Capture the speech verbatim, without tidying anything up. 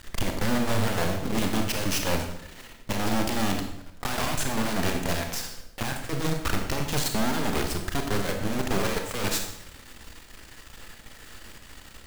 we be judged of. And indeed, I often wondered that, after the prodigious numbers of people that moved away at first,